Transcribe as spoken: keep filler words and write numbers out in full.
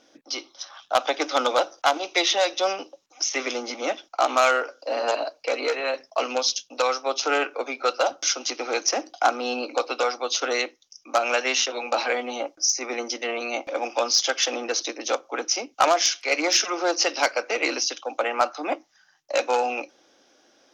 জি, আপনাকে ধন্যবাদ। আমি পেশায় একজন সিভিল ইঞ্জিনিয়ার। আমার অ্যা ক্যারিয়ারে অলমোস্ট দশ বছরের অভিজ্ঞতা সঞ্চিত হয়েছে। আমি গত দশ বছরে বাংলাদেশ এবং বাহরাইনে সিভিল ইঞ্জিনিয়ারিং এ এবং কনস্ট্রাকশন ইন্ডাস্ট্রিতে জব করেছি। আমার ক্যারিয়ার শুরু হয়েছে ঢাকাতে রিয়েল এস্টেট কোম্পানির মাধ্যমে এবং